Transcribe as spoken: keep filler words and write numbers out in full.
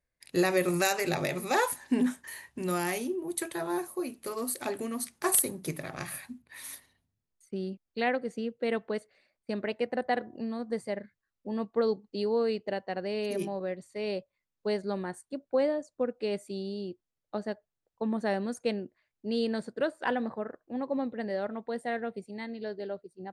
La verdad de la verdad, no, no hay mucho trabajo y todos, algunos hacen que trabajan. Sí, claro que sí, pero pues siempre hay que tratar, ¿no?, de ser uno productivo y tratar de Sí, moverse, pues lo más que puedas, porque sí, o sea, como sabemos que n- ni nosotros, a lo mejor uno como emprendedor no puede estar en la oficina, ni los de la oficina